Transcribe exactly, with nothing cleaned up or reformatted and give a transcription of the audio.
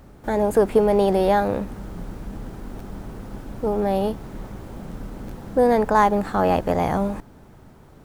อ่านหนังสือพิมพ์มณีหรือยังรู้ไหมเรื่องนั้นกลายเป็นข่าวใหญ่ไปแล้ว